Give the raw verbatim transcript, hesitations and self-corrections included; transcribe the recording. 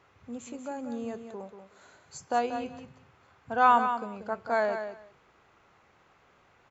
нифига нету, стоит рамками какая то.